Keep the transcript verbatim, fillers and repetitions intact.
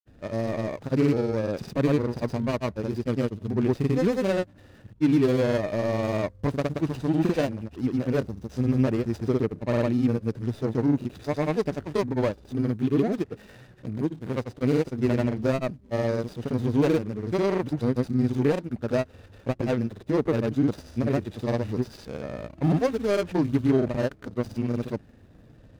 хотел сепарироваться от солдата, если хотел что-то более серьезное, или э, просто так что случайно, и, и этот сценарий, этой истории попали именно в режиссерские руки, так как тоже бывает, особенно в Голливуде, Голливуд как раз распространяется, где иногда э, совершенно заурядный режиссер становится незаурядным, когда правильный актер, продюсер, сценарий, все сложилось. А может, это был его проект, который начал